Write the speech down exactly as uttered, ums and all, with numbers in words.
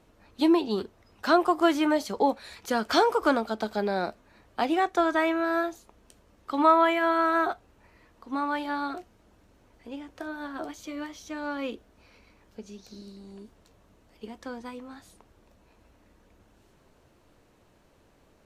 ゆみりん、韓国事務所。お、じゃあ韓国の方かな。ありがとうございます。こんばんはよー。こんばんはよー。ありがとう。わっしょいわっしょい。お辞儀。ありがとうございます。